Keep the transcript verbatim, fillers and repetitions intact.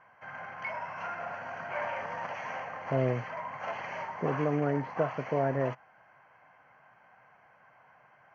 Oh, good long range stuff required here.